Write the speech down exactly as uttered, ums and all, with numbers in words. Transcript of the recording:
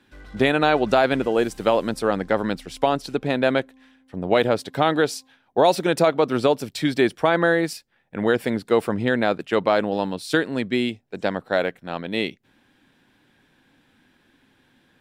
Dan and I will dive into the latest developments around the government's response to the pandemic, from the White House to Congress. We're also going to talk about the results of Tuesday's primaries and where things go from here now that Joe Biden will almost certainly be the Democratic nominee.